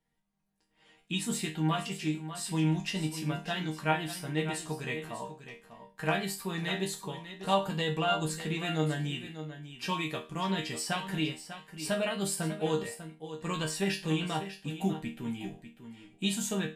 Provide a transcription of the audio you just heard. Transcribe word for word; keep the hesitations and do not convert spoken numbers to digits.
Isus je tumačeći svojim učenicima tajnu kraljevstva nebeskog rekao: kraljevstvo je nebesko kao kada je blago skriveno na njivi. Čovjek ga pronađe, sakrije, sav radostan ode, proda sve što ima i kupi tu njivu. Isusove